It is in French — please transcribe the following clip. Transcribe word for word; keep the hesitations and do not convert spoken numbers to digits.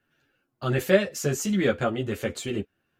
En effet, celle-ci lui a permis d'effectuer les